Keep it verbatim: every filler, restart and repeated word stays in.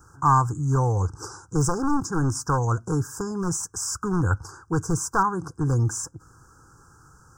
of Youghal is aiming to install a famous schooner with historic links